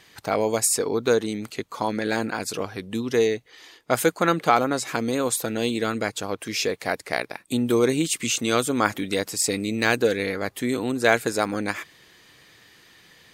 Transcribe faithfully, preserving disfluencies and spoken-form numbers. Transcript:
محتوا و سئو داریم که کاملا از راه دوره و فکر کنم تا الان از همه استان‌های ایران بچه‌ها توی شرکت کردن. این دوره هیچ پیش نیاز و محدودیت سنی نداره و توی اون ظرف زمان